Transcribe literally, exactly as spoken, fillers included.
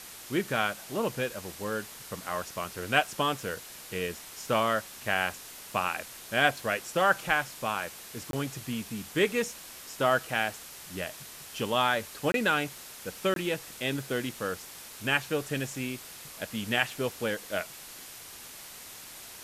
we've got a little bit of a word from our sponsor, and that sponsor is StarCast five. That's right, StarCast five is going to be the biggest StarCast yet. July twenty-ninth, the thirtieth, and the thirty-first, Nashville, Tennessee, at the Nashville Flair... Uh,